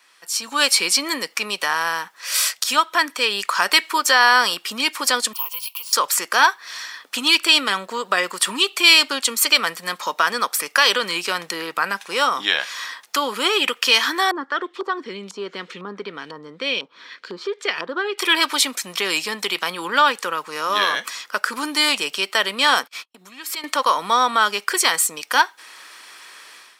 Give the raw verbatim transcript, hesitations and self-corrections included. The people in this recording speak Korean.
지구에 죄 짓는 느낌이다. 기업한테 이 과대 포장, 이 비닐 포장 좀 자제시킬 수 없을까? 비닐 테이프 말고, 말고 종이 테이프를 좀 쓰게 만드는 법안은 없을까? 이런 의견들 많았고요. 예. 또 왜 이렇게 하나하나 따로 포장되는지에 대한 불만들이 많았는데 그 실제 아르바이트를 해보신 분들의 의견들이 많이 올라와 있더라고요. 예. 그러니까 그분들 얘기에 따르면 이 물류센터가 어마어마하게 크지 않습니까?